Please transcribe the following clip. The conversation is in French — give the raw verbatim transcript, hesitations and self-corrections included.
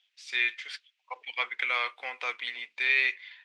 C'est tout ce qui est en rapport avec la comptabilité,